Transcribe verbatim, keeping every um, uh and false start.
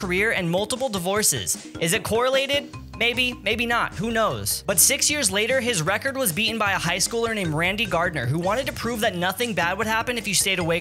career and multiple divorces. Is it correlated? Maybe, maybe not, who knows? But six years later, his record was beaten by a high schooler named Randy Gardner, who wanted to prove that nothing bad would happen if you stayed awake